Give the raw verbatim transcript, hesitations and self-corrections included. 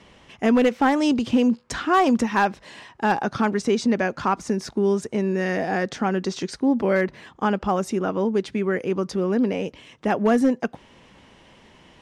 And when it finally became time to have uh, a conversation about cops in schools in the uh, Toronto District School Board on a policy level, which we were able to eliminate, that wasn't a